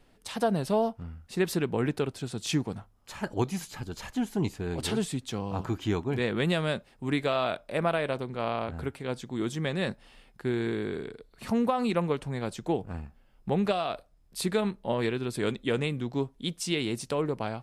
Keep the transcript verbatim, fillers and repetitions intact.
찾아내서 음. 시냅스를 멀리 떨어뜨려서 지우거나. 차, 어디서 찾아? 찾을 수는 있어요. 어, 찾을 수 있죠. 아, 그 기억을? 네, 왜냐하면 우리가 엠알아이라던가 네. 그렇게 해가지고 요즘에는 그 형광 이런 걸 통해 가지고 네. 뭔가 지금 어 예를 들어서 연, 연예인 누구 있지의 예지 떠올려봐요.